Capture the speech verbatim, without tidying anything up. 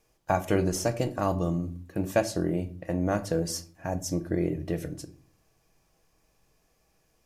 After the second album, Confessory and Matos had some creative differences.